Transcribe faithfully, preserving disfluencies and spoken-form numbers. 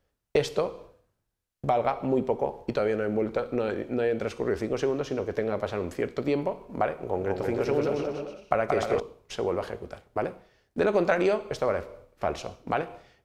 esto valga muy poco y todavía no hayan, vuelto, no, no hayan transcurrido cinco segundos, sino que tenga que pasar un cierto tiempo, ¿vale? En concreto cinco segundos, para que esto se vuelva a ejecutar, ¿vale? De lo contrario, esto vale falso, ¿vale?